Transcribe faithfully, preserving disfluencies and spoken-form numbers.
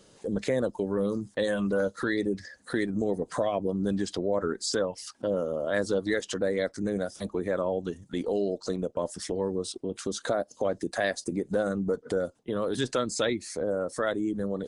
mechanical room and uh, created created more of a problem than just the water itself. Uh, as of yesterday afternoon, I think we had all the, the oil cleaned up off the floor, was which was quite, quite the task to get done. But, uh, you know, it was just unsafe uh, Friday evening when it